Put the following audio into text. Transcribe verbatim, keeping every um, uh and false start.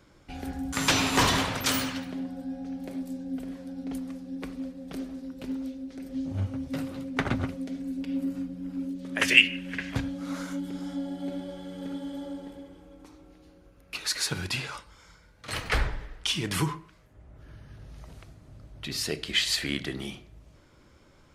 Eddie! Qu'est-ce que ça veut dire? Qui êtes-vous? Tu sais qui je suis, Denis.